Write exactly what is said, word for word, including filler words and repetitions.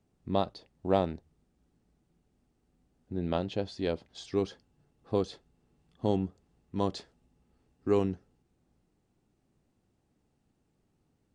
mat, ran. And in Manchester you have strut, hut, hum, mut, run.